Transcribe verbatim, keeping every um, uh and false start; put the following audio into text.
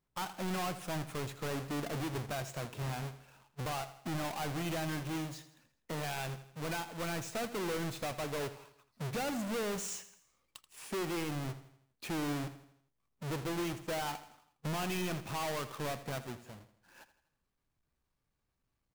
I, you know, I flunk first grade, dude. I did the best I can, but you know, I read energies, and when I when I start to learn stuff, I go, does this fit in to the belief that money and power corrupt everything?